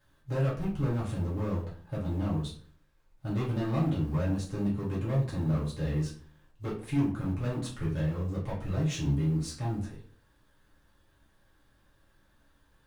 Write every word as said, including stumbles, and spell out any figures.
There are people enough in the world, heaven knows, and even in London, where Mister Nickleby dwelt in those days, but few complaints prevail of the population being scanty.